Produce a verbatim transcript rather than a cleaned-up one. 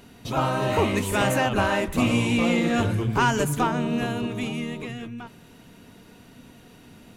Und ich weiß, er bleibt hier. Alles fangen wir.